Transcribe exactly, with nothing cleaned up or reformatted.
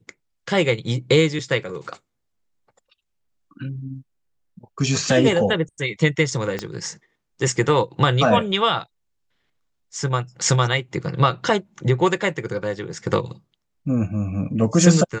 海外に永住したいかどうか。うん、ろくじゅっさい以降。海外だったら別に転々しても大丈夫です。ですけど、まあ日はい。本には住ま、住まないっていうかね、まあ帰、旅行で帰ってくるとか大丈夫ですけど、うん、うん、うん。60住むって